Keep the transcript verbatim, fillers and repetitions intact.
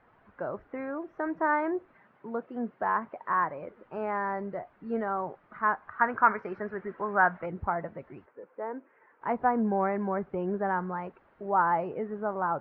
go through sometimes, looking back at it and, you know, ha- having conversations with people who have been part of the Greek system, I find more and more things that I'm like, why is this allowed